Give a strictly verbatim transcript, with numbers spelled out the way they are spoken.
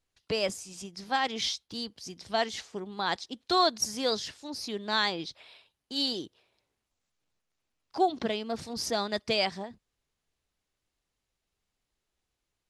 espécies e de vários tipos e de vários formatos, e todos eles funcionais e cumprem uma função na Terra,